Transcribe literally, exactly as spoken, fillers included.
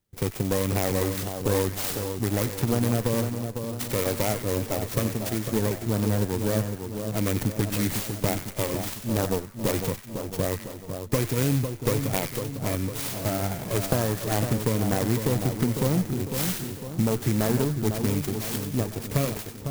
Taking low and high roads, we like to one another, so like that, or inside the sentences, we like to one another as well, and then to produce that uh, novel writer, well, writer in, writer out, and uh, as far as I'm concerned and my research is concerned, it's multimodal, which means it's not just text,